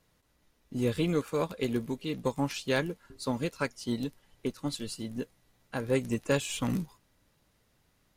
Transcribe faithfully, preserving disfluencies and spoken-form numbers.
Les rhinophores et le bouquet branchial sont rétractiles et translucides, avec des taches sombres.